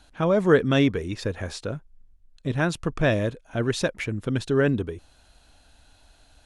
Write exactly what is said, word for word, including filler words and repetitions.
"However it may be," said Hester, "it has prepared a reception for Mister Enderby."